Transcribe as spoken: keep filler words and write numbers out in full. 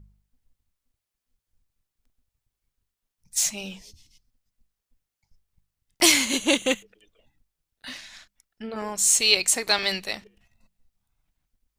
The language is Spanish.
Sí. No, sí, exactamente.